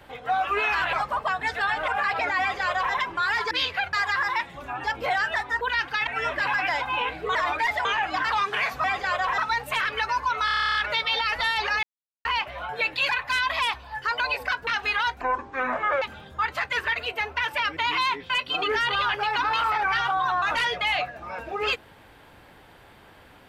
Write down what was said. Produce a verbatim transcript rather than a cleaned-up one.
लोगों को कांग्रेस द्वारा उठा के लाया जा रहा है, मारा जमीन करता रहा है, जब घेरा करता पूरा कानून कहा जाए कांग्रेस किया जा रहा है। भवन से हम लोगों को मारते मिला जाए, ये की सरकार है, हम लोग इसका विरोध करते हैं और छत्तीसगढ़ की जनता से अपने हैं कि निकारी और निकम्मी सरकार को बदल दे।